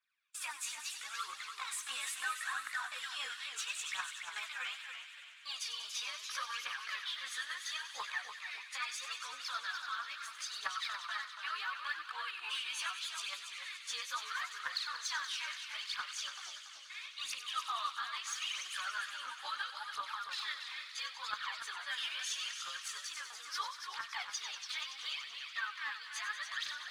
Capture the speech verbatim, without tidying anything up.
详情请登录 s b s dot com dot a u 前行到 Mandarin。疫情以前，作为两个影子的监护人，在悉尼工作的 Alex 既要上班，又要奔波于学校之间，接送孩子们上下学非常辛苦。疫情之后 ，Alex 选择了灵活的工作方式，兼顾了孩子们的学习和自己的工作。他感激这一年让他与家人的生活